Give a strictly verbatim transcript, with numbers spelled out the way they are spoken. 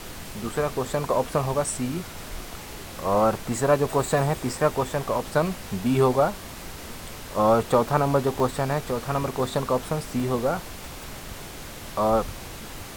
दूसरा क्वेश्चन का ऑप्शन होगा सी, और तीसरा जो क्वेश्चन है तीसरा क्वेश्चन का ऑप्शन बी होगा, और चौथा नंबर जो क्वेश्चन है चौथा नंबर क्वेश्चन का ऑप्शन सी होगा, और